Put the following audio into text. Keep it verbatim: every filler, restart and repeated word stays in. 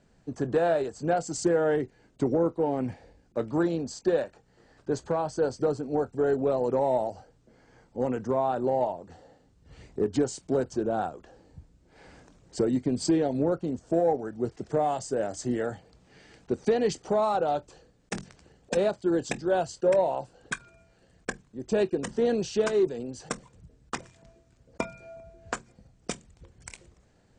Today, it's necessary to work on a green stick. This process doesn't work very well at all on a dry log. It just splits it out. So you can see I'm working forward with the process here. The finished product, after it's dressed off, you're taking thin shavings